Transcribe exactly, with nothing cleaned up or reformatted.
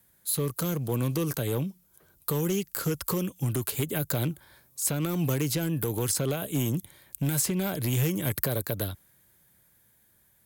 ᱥᱚᱨᱠᱟᱨ ᱵᱚᱱᱚᱫᱚᱞ ᱛᱟᱭᱚᱢ ᱠᱟᱹᱣᱰᱤ ᱠᱷᱟᱹᱛ ᱠᱷᱚᱱ ᱩᱰᱩᱠ ᱦᱮᱡ ᱟᱠᱟᱱ ᱥᱟᱱᱟᱢ ᱵᱟᱹᱲᱤᱡᱟᱱ ᱰᱚᱜᱚᱨ ᱥᱟᱞᱟᱜ ᱤᱧ ᱱᱟᱥᱮᱱᱟᱜ ᱨᱤᱦᱟᱹᱧ ᱟᱴᱠᱟᱨ ᱟᱠᱟᱫᱟ ᱾